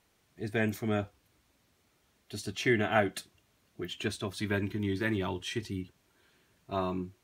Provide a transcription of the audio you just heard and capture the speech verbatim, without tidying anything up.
is then from a just a tuner out, which just obviously then can use any old shitty um,